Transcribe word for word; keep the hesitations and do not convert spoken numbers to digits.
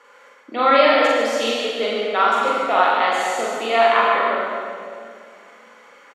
Noria is perceived within Gnostic thought as Sophia after her.